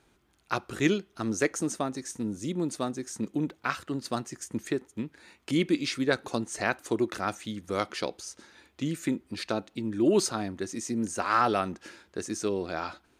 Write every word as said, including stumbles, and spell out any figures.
April am sechsundzwanzigsten, siebenundzwanzigsten und achtundzwanzigsten vierten gebe ich wieder Konzertfotografie-Workshops. Die finden statt in Losheim, das ist im Saarland. Das ist so, ja,